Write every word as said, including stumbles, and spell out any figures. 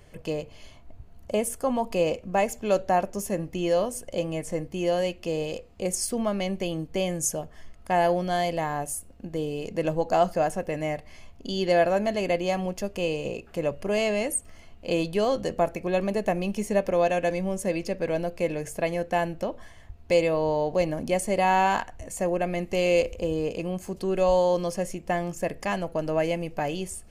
porque es como que va a explotar tus sentidos en el sentido de que es sumamente intenso cada una de las de, de los bocados que vas a tener, y de verdad me alegraría mucho que, que lo pruebes. Eh, yo de, particularmente también quisiera probar ahora mismo un ceviche peruano que lo extraño tanto, pero bueno, ya será seguramente eh, en un futuro, no sé si tan cercano, cuando vaya a mi país.